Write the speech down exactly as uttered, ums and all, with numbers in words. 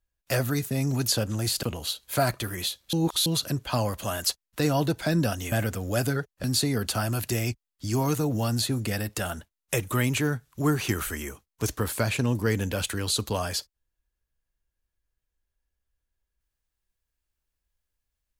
everything would suddenly stop. Factories, schools, and power plants, they all depend on you. No matter the weather, emergency, or time of day, you're the ones who get it done. At Grainger, we're here for you with professional-grade industrial supplies.